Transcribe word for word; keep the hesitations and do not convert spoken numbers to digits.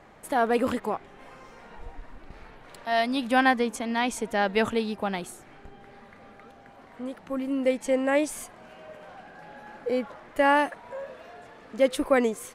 Eta Baigorrikoa. Uh, nik Joana deitzen naiz eta Beorlegikoa naiz. Nik Polin deitzen naiz eta Jatxukoa naiz.